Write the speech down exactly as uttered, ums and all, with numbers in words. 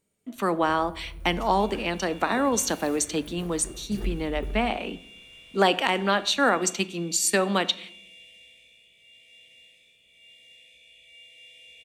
for a while, and all the antiviral stuff I was taking was keeping it at bay. Like, I'm not sure, I was taking so much